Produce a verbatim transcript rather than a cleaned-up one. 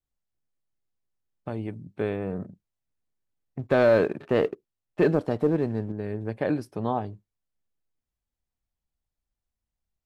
طيب آه، انت ت- تقدر تعتبر ان الذكاء الاصطناعي